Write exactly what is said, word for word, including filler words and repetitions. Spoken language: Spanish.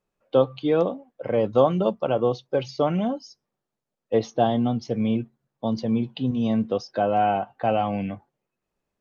Tokio redondo para dos personas está en once mil quinientos cada, cada uno.